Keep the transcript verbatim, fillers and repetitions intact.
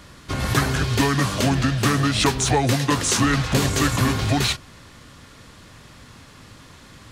Deine Freundin, denn ich hab zweihundertzehn Punkte, Glückwunsch.